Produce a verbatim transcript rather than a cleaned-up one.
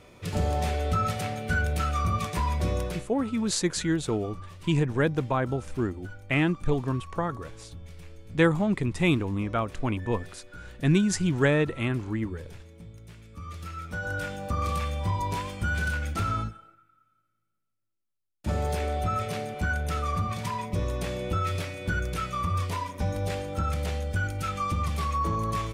Before he was six years old, he had read the Bible through and Pilgrim's Progress. Their home contained only about twenty books, and these he read and reread.